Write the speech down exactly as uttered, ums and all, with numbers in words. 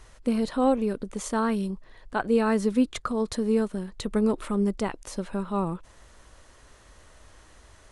They had hardly uttered the sighing that the eyes of each called to the other to bring up from the depths of her heart.